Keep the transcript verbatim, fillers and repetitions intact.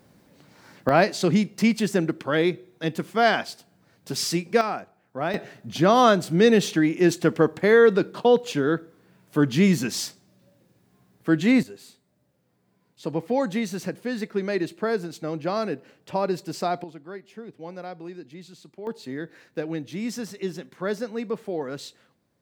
right? So he teaches them to pray and to fast, to seek God, right? John's ministry is to prepare the culture for Jesus, for Jesus. So before Jesus had physically made his presence known, John had taught his disciples a great truth, one that I believe that Jesus supports here, that when Jesus isn't presently before us,